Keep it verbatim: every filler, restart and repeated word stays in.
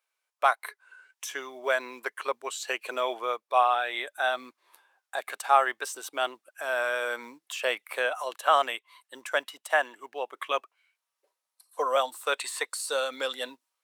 back to when the club was taken over by um, a Qatari businessman, um, Sheikh Al Thani, in twenty ten, who bought the club for around thirty-six uh, million